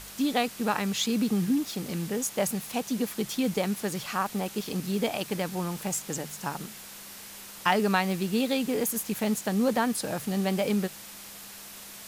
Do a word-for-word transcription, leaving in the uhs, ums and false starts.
direkt über einem schäbigen Hühnchenimbiss, dessen fettige Frittierdämpfe sich hartnäckig in jede Ecke der Wohnung festgesetzt haben. Allgemeine W G-Regel ist es, die Fenster nur dann zu öffnen, wenn der Imbiss